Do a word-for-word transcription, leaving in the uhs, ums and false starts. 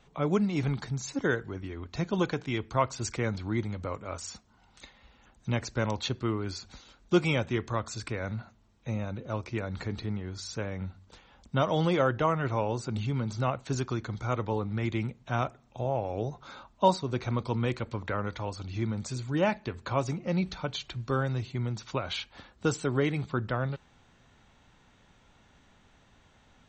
I wouldn't even consider it with you. Take a look at the Aproxiscan's reading about us. The next panel, Chippu is looking at the Aproxiscan, and Elkian continues, saying, not only are Darnatals and humans not physically compatible in mating at all, also the chemical makeup of Darnatals and humans is reactive, causing any touch to burn the human's flesh. Thus the rating for Darnatals